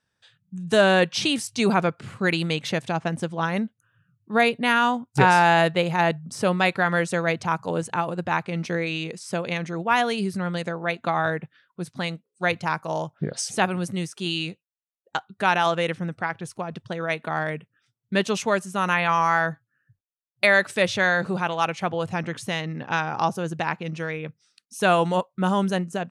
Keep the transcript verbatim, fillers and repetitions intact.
The Chiefs do have a pretty makeshift offensive line right now. Yes. Uh, they had, so Mike Remmers, their right tackle, was out with a back injury. So Andrew Wiley, who's normally their right guard, was playing right tackle. Yes. Stefan Wisniewski got elevated from the practice squad to play right guard. Mitchell Schwartz is on I R. Eric Fisher, who had a lot of trouble with Hendrickson, uh, also has a back injury. So Mo- Mahomes ends up